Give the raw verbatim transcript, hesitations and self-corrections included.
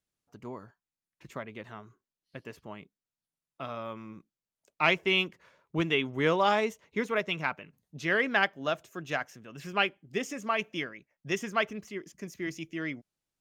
the door to try to get him at this point. Um, I think when they realize, here's what I think happened. Jerry Mack left for Jacksonville. This is my this is my theory. This is my conspiracy theory